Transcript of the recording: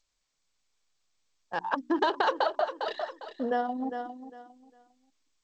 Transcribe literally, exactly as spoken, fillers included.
Ah, no,